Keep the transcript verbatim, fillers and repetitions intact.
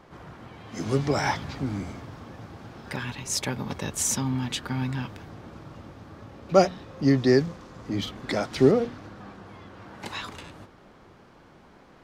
You were black. Hmm. God, I struggled with that so much growing up. But you did. You got through it.